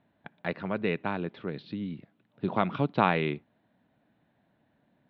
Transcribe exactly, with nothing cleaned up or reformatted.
ไอ้คำว่า data literacy คือความเข้าใจ